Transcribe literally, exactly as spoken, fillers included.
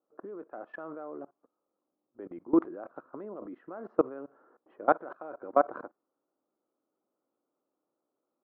מקריב את האשם והעולה. בניגוד לדעת חכמים, רבי ישמעאל סובר שרק לאחר הקרבת החטאת